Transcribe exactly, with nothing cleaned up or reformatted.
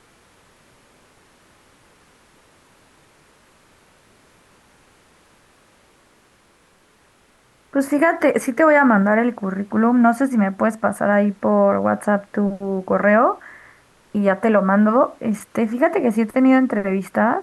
Pues fíjate, sí te voy a mandar el currículum. No sé si me puedes pasar ahí por WhatsApp tu correo y ya te lo mando. Este, fíjate que sí he tenido entrevistas